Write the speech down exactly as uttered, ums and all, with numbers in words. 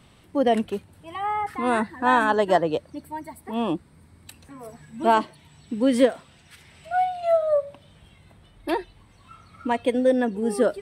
దానికి అలాగే అలాగే రా బూజు మా కింద ఉన్న బూజు